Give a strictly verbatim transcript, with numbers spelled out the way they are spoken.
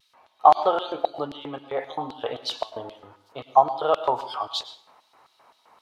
Anderen ondernemen weer andere inspanningen in andere overgangsstadium.